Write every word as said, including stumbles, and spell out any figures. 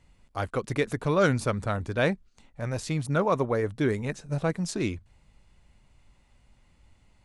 I've got to get to Cologne sometime today, and there seems no other way of doing it that I can see.